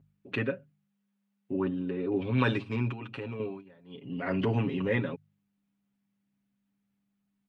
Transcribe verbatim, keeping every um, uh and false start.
وكده، وال وهُم الاتنين دول كانوا يعني عندهم إيمان أو